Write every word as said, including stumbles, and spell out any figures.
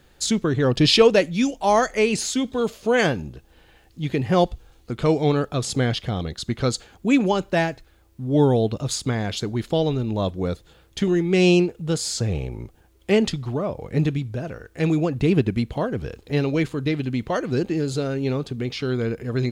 superhero, to show that you are a super friend, you can help the co-owner of Smash Comics, because we want that world of Smash that we've fallen in love with to remain the same and to grow and to be better. And we want David to be part of it. And a way for David to be part of it is, uh, you know, to make sure that everything